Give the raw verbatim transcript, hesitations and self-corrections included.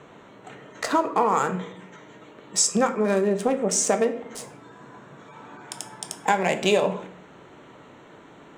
Come on. It's not twenty-four seven. I have an ideal.